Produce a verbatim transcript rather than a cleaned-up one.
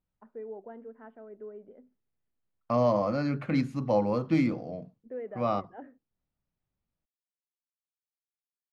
所以我关注他稍微多一点。哦，那就是克里斯保罗的队友对的，对是吧？的。